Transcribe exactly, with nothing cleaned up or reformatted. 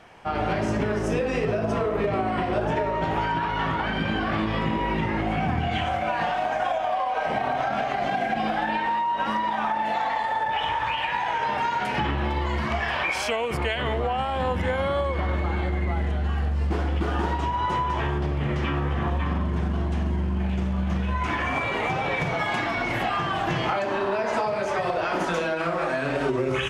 Uh, Mexico City, that's where we are. Let's go. The show's getting wild, yo. Alright, the next song is called Amsterdam, and we're